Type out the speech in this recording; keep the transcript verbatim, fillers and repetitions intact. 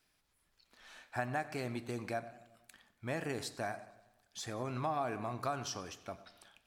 Hän näkee, mitenkä merestä, se on maailman kansoista,